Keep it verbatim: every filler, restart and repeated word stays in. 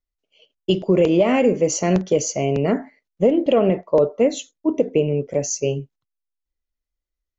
Οι κουρελιάρηδες σαν και εσένα δεν τρώνε κότες ούτε πίνουν κρασί.